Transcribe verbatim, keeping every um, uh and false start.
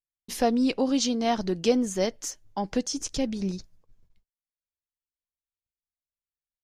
Une famille originaire de Genzet, en Petite Kabylie.